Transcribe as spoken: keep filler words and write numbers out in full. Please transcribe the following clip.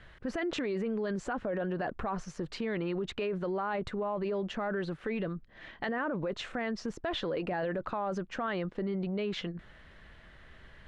For centuries England suffered under that process of tyranny which gave the lie to all the old charters of freedom, and out of which France especially gathered a cause of triumph and indignation.